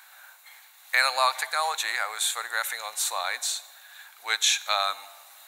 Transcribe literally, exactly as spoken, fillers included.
Analog technology, I was photographing on slides, which um,